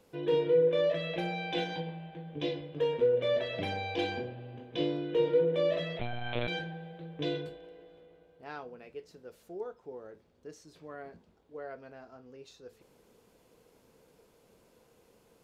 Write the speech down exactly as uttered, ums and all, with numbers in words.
Now when I get to the four chord, this is where, where I'm going to unleash the